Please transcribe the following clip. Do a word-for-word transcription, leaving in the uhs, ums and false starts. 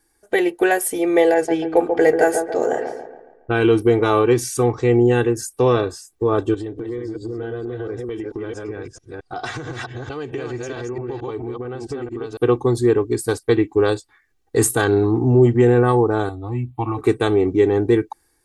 Películas sí me las vi completas todas. La de los Vengadores son geniales todas, todas. Yo siento que es una de las mejores películas que hay. No, mentira, sí exagero un poco, hay muy buenas películas, pero considero que estas películas están muy bien elaboradas, ¿no? Y por lo que también vienen del